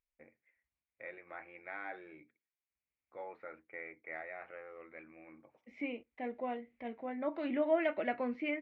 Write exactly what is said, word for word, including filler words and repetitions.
el imaginar cosas que, que hay alrededor del mundo. Sí, tal cual, tal cual, ¿no? Y luego la, la conciencia